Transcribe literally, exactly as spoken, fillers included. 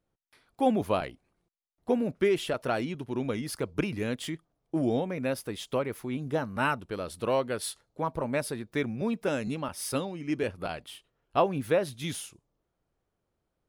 Como vai? Como um peixe atraído por uma isca brilhante, o homem nesta história foi enganado pelas drogas com a promessa de ter muita animação e liberdade. Ao invés disso,